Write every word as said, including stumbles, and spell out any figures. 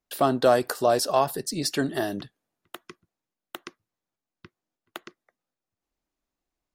Van Dyck lies off its eastern end.